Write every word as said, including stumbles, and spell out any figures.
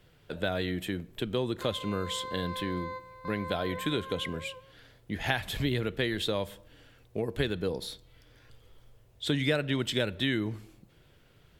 value to, to build the customers and to bring value to those customers, you have to be able to pay yourself or pay the bills. So you got to do what you got to do